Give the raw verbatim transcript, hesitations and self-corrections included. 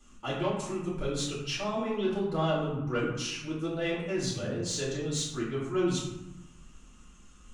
I got through the post a charming little diamond brooch with the name Esme set in a sprig of rosewood.